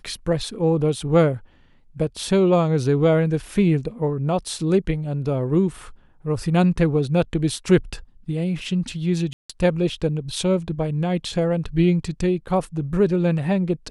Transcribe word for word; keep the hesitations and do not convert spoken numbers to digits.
express orders were, but so long as they were in the field or not sleeping under a roof, Rocinante was not to be stripped. The ancient usage established and observed by knights errant being to take off the bridle and hang it